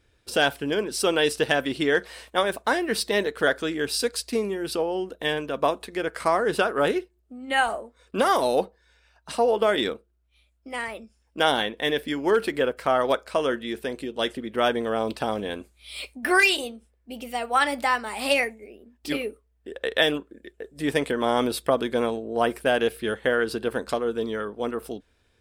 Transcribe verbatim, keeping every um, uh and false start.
This afternoon. It's so nice to have you here. Now, if I understand it correctly, you're sixteen years old and about to get a car. Is that right? No. No? How old are you? Nine. Nine. And if you were to get a car, what color do you think you'd like to be driving around town in? Green, because I want to dye my hair green, too. You, and do you think your mom is probably going to like that if your hair is a different color than your wonderful